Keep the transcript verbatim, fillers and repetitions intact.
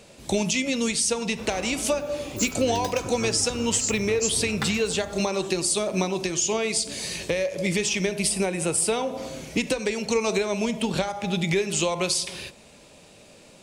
com diminuição de tarifa e com obra começando nos primeiros cem dias, já com manutenção, manutenções, é, investimento em sinalização e também um cronograma muito rápido de grandes obras